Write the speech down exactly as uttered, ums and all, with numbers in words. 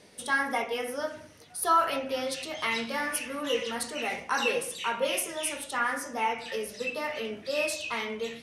substance that is sour in taste and turns blue litmus to red. A base. A base is a substance that is bitter in taste and